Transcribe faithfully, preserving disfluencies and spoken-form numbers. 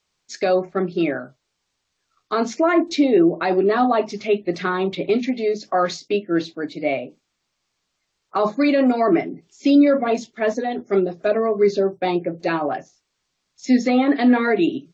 go from here. On slide two, I would now like to take the time to introduce our speakers for today. Alfreda Norman, Senior Vice President from the Federal Reserve Bank of Dallas. Suzanne Anardi,